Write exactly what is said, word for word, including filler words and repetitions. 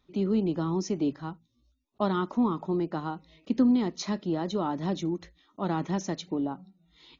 ती हुई निगाहों से देखा और आंखों आंखों में कहा कि तुमने अच्छा किया जो आधा झूठ और आधा सच बोला।